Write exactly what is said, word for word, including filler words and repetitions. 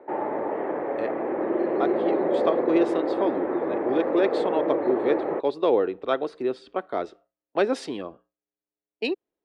É, aqui o Gustavo Corrêa Santos falou, né? O Leclerc só não atacou o Vettel por causa da ordem. Tragam as crianças para casa. Mas assim, ó. Em